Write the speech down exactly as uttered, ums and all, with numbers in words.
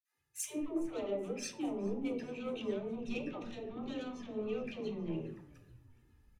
C'est pourquoi la vox manie n'est aujourd'hui indiquée qu'en traitement de l'insomnie occasionnelle.